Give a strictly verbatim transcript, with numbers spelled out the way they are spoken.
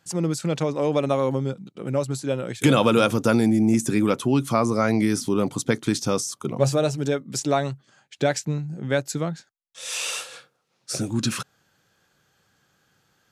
ist immer nur bis hunderttausend Euro, weil dann darüber hinaus müsst ihr dann euch... Genau, weil du einfach dann in die nächste Regulatorikphase reingehst, wo du dann Prospektpflicht hast. Genau. Was war das mit der bislang stärksten Wertzuwachs? Das ist eine gute Frage.